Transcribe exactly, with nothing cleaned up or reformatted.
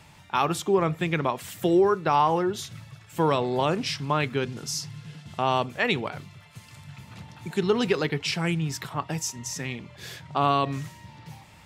out of school, and I'm thinking about four dollars for a lunch. My goodness. Um, anyway, you could literally get like a Chinese con- that's insane. Um,